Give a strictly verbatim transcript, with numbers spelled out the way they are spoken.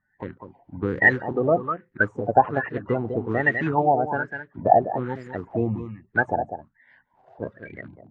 بألف دولار بس فتح لك قدامه شغلانة فيه هو مثلا بألف ونص ألفين مثلا. يعني